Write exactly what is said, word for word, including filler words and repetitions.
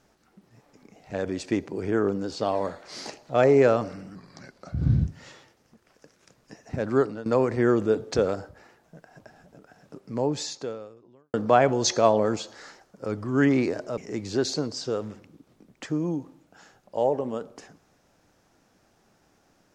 have his people here in this hour. I uh, had written a note here that uh, most uh, learned Bible scholars agree on the existence of two ultimate